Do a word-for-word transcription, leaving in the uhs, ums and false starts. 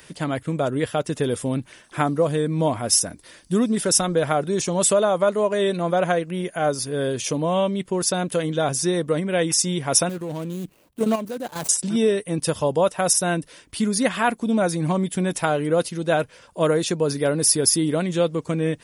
کماکنون بر روی خط تلفن همراه ما هستند. درود میفرستم به هر دوی شما. سوال اول رو آقای نامور حقیقی از شما میپرسم. تا این لحظه ابراهیم رئیسی، حسن روحانی دو نامزد اصلی انتخابات هستند. پیروزی هر کدوم از اینها میتونه تغییراتی رو در آرایش بازیگران سیاسی ایران ایجاد بکنه